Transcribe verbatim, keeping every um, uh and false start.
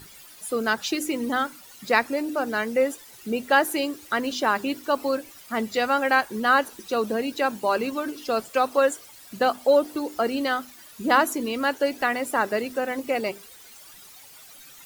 Sonakshi Sinha, Jacqueline Fernandes, Mika Singh आनी शाहिद कपूर हांचे वांगडा नाज चौधरीच्या Bollywood showstoppers the O two Aryna ह्या सिनेमांतय ताणें सादरीकरण केलें.